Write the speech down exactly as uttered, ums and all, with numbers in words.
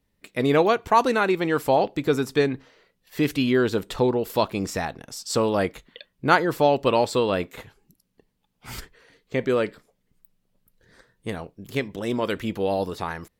And you know what? Probably not even your fault because it's been fifty years of total fucking sadness. So, like, yeah. not your fault, but also, like, can't be like, you know, you can't blame other people all the time